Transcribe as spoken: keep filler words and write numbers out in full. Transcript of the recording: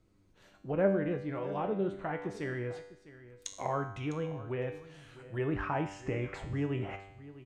whatever it is, you know, a lot of those practice areas are dealing with really high stakes, really